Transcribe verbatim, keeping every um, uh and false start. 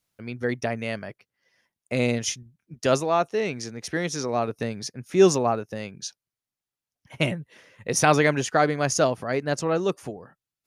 I mean, very dynamic. And she does a lot of things and experiences a lot of things and feels a lot of things. And it sounds like I'm describing myself, right? And that's what I look for.